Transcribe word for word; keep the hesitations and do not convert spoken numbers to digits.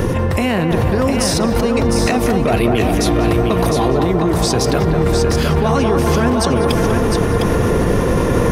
and build something everybody needs, a quality roof system. While your friends are